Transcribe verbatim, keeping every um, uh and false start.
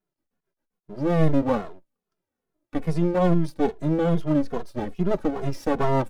really well, because he knows that he knows what he's got to do. If you look at what he said after